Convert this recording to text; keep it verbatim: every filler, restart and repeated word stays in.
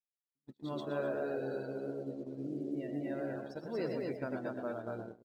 Być może, yy, nie nie obserwuję zwykle kamionów, ale